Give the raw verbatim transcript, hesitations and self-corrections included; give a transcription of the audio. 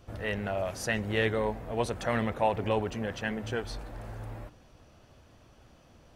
in uh, San Diego. It was a tournament called the Global Junior Championships.